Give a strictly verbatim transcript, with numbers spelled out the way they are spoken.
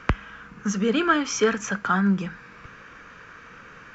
забери мое сердце канги.